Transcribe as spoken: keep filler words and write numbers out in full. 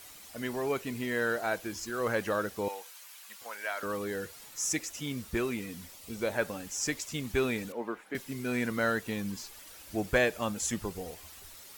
I mean, we're looking here at this Zero Hedge article you pointed out earlier. sixteen billion is the headline. sixteen billion, over fifty million Americans will bet on the Super Bowl.